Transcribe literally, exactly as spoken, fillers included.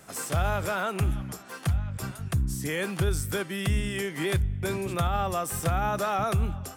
Саған сен бізді биік еттің аласадан.